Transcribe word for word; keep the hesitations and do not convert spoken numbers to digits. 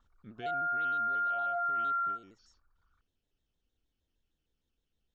Bin green with all three, please.